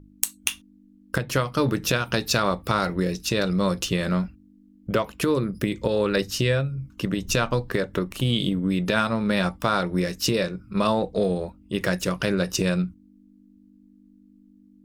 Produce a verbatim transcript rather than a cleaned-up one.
Kachoka bichaka chawa par wi achiel ma otieno. Dok chul pi ol achiel ki bichako keto ki I wi dano me apar wi achiel ma o o I kachoke lachiel.